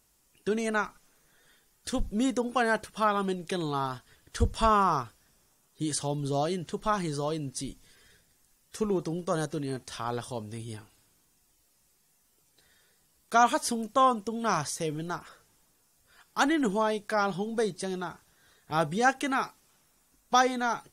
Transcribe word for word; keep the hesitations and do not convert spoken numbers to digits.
ตัวนี้นะทุบมีตรงปะนะทุพาราเมนกันละทุพาหิสอมจอยน์ทุพาหิจอยน์จีทุลูตรงตัวนะตัวนี้ทาละคอมที่เฮียงการฮัดสุงต้นตรงน่ะเซเว่นนะอันนี้หน่วยการหงใบจังนะอาเบียกินะไปนะ